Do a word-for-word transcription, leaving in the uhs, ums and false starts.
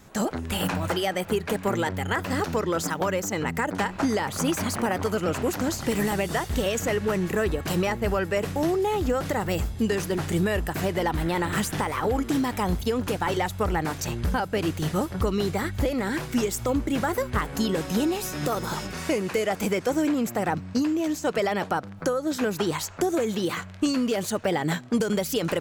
Te podría decir que por la terraza, por los sabores en la carta, las risas para todos los gustos, pero la verdad que es el buen rollo que me hace volver una y otra vez, desde el primer café de la mañana hasta la última canción que bailas por la noche. Aperitivo, comida, cena, fiestón privado, aquí lo tienes todo. Entérate de todo en Instagram, Indian Sopelana Pub, todos los días, todo el día. Indian Sopelana, donde siempre